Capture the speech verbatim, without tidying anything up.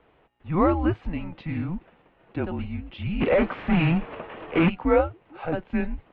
You're listening to W G X C, Acra, Hudson,